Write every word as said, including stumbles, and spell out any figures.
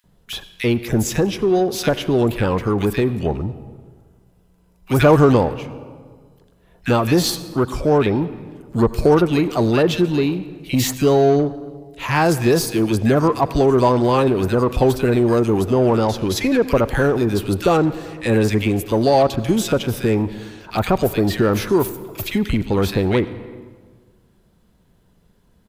a consensual sexual encounter with a woman without her knowledge. Now, this recording, reportedly, allegedly, he still has this. It was never uploaded online. It was never posted anywhere. There was no one else who has seen it, but apparently this was done, and it is against the law to do such a thing. A couple things here. I'm sure a few people are saying, wait,